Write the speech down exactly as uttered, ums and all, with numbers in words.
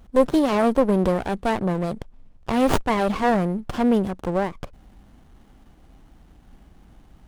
Looking out of the window at that moment, I espied Helen coming up the walk.